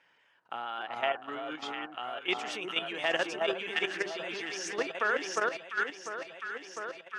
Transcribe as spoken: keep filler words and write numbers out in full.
Uh, had Rouge. Uh, interesting thing you had. Interesting thing you had. Sleepers.